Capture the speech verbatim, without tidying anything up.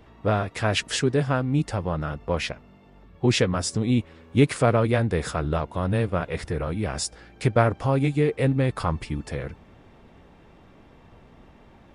و کشف شده هم میتواند باشد. هوش مصنوعی یک فرایند خلاقانه و اختراعی است که بر پایه علم کامپیوتر